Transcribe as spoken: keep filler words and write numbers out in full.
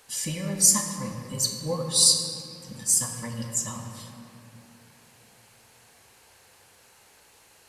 Fear of suffering is worse than the suffering itself.